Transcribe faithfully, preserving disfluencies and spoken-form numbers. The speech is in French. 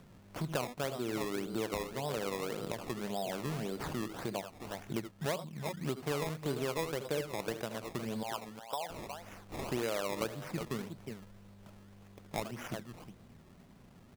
tout un tas de, de raisons, euh, l'enseignement en ligne est aussi excellent. Les, moi, le problème que je répète avec un enseignement à distance, c'est euh, la discipline. En discipline.